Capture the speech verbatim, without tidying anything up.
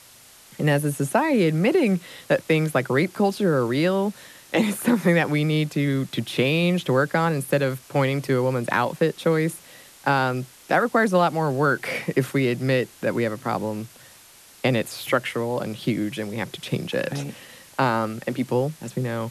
And as a society, admitting that things like rape culture are real and it's something that we need to to change, to work on, instead of pointing to a woman's outfit choice, um, that requires a lot more work if we admit that we have a problem and it's structural and huge and we have to change it. Right. Um, and people, as we know,